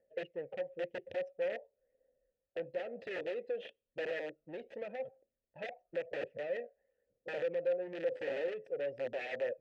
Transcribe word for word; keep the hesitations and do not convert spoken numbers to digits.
ich den Kopf wirklich fest brauche. Und dann theoretisch, wenn man nichts mehr hat, hat noch mal frei. Aber wenn man dann irgendwie noch für Holz oder so bearbeitet,